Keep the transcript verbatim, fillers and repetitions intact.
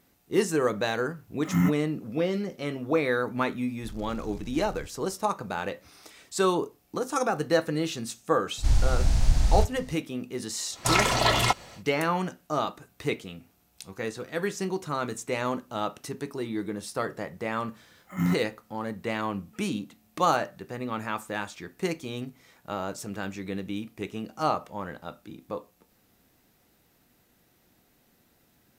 Is there a better? Which, when, when, and where might you use one over the other? So let's talk about it. So let's talk about the definitions first. Uh, alternate picking is a strict down-up picking. Okay, so every single time it's down-up, typically you're going to start that down pick on a down beat, but depending on how fast you're picking, uh, sometimes you're going to be picking up on an upbeat. But